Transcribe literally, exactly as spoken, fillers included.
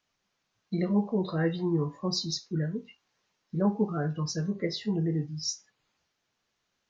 Il rencontre à Avignon Francis Poulenc qui l'encourage dans sa vocation de mélodiste.